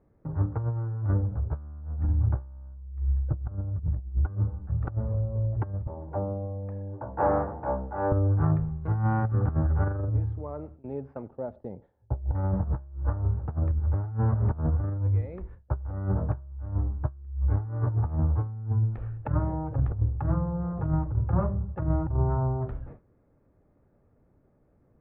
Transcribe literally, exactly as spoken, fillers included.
This one needs some crafting. Again.